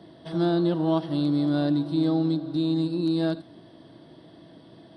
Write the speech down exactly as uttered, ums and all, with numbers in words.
الرحمن الرحيم مالك يوم الدين إياك